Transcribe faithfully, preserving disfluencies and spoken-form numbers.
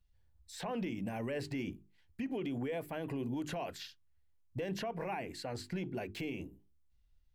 Sunday na rest day. People dey wear fine cloth go church, then chop rice and sleep like king.